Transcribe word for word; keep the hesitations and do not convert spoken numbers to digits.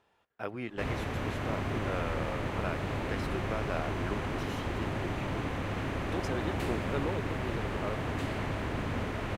Ah oui, la question se pose pas. Heu, voilà, il conteste pas la l'authenticité du document. Donc ça veut dire qu'ils ont vraiment été pris en